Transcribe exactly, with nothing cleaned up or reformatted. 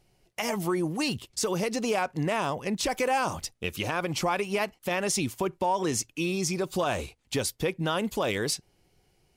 every week. So head to the app now and check it out. If you haven't tried it yet, fantasy football is easy to play. Just pick nine players,